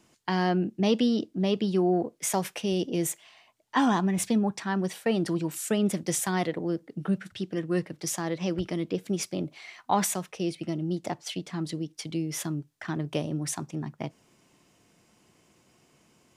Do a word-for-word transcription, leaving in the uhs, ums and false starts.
Um, maybe maybe your self-care is, oh, I'm going to spend more time with friends, or your friends have decided, or a group of people at work have decided, hey, we're going to definitely spend our self-cares, we're going to meet up three times a week to do some kind of game or something like that.